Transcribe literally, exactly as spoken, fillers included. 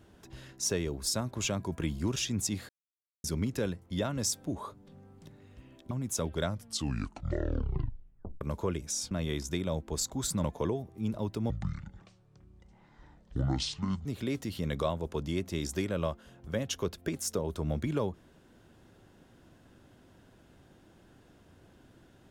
se je v Sakušaku pri Juršincih izumitelj Janez Puh. Javnica v Gradcu je kmalu. Kolesna je izdelal poskusno kolo in avtomobil. V naslednjih letih je njegovo podjetje izdelalo več kot petsto avtomobilov,